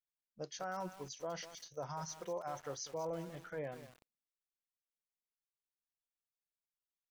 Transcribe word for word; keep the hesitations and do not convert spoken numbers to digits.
The child was rushed to the hospital after swallowing a crayon.